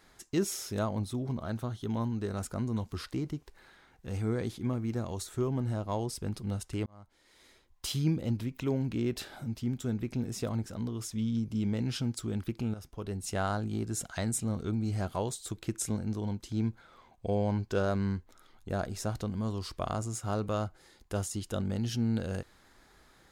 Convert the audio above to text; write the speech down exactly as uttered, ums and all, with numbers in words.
ist, ja, und suchen einfach jemanden, der das Ganze noch bestätigt. Äh, höre ich immer wieder aus Firmen heraus, wenn es um das Thema Teamentwicklung geht. Ein Team zu entwickeln ist ja auch nichts anderes wie die Menschen zu entwickeln, das Potenzial jedes Einzelnen irgendwie herauszukitzeln in so einem Team. Und ähm, ja, ich sage dann immer so spaßeshalber, dass sich dann Menschen äh,